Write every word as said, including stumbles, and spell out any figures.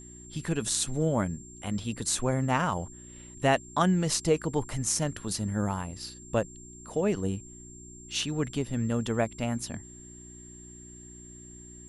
He could have sworn, and he could swear now, that unmistakable consent was in her eyes, but coyly, she would give him no direct answer.